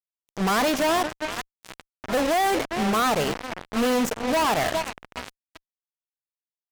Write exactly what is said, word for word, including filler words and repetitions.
Marija? The word Mari means water.